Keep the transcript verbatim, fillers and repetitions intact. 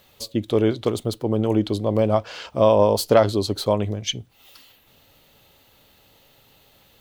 ktoré, ktoré sme spomenuli, to znamená uh, strach zo sexuálnych menšín.